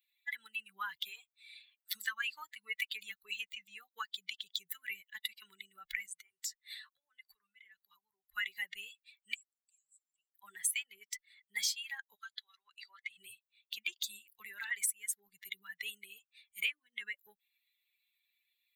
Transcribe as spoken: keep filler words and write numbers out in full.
arĩ mũnini wake thutha wa igoti gwĩtĩkĩria kwĩhĩtithio gwa Kindiki Kithure atuĩke mũnini wa president. Ũguo nĩ kũrũmĩrĩra kũhagũrwo kwa Rigathi nĩ ona Senate na cira ũgatwarwo igoti-inĩ. Kindiki ũrĩa ũrarĩ C S wa ũgitĩri wa thĩinĩ rĩu nĩwe